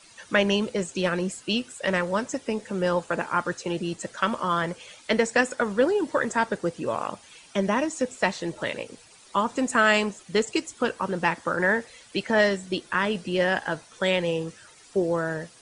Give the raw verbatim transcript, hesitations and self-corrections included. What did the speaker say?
My name is Deani Speaks, and I want to thank Camille for the opportunity to come on and discuss a really important topic with you all, and that is succession planning. Oftentimes, this gets put on the back burner because the idea of planning for